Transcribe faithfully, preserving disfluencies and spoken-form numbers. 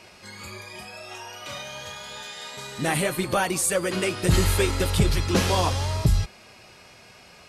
Now everybody serenade the new faith of Kendrick Lamar.